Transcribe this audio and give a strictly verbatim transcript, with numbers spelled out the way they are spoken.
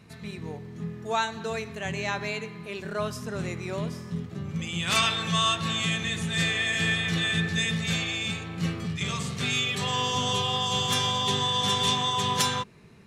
vivo? ¿Cuándo entraré a ver el rostro de Dios? Mi alma tiene sed de ti, Dios vivo.